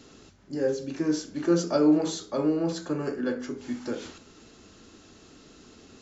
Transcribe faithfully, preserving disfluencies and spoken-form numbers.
yes, because because I almost I almost kena electrocuted.